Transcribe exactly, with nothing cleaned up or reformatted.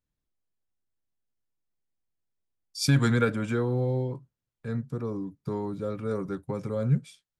Sí, pues mira, yo llevo en producto ya alrededor de cuatro años.